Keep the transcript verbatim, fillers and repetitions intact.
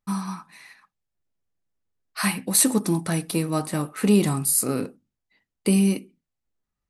ああ、はい。お仕事の体系は、じゃあ、フリーランスで、